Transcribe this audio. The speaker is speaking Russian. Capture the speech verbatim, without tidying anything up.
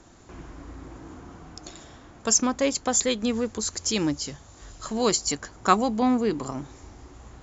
посмотреть последний выпуск тимати хвостик кого бы он выбрал